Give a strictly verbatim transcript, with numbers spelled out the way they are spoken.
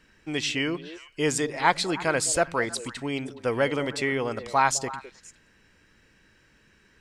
in the shoe is it actually kind of separates between the regular material and the plastic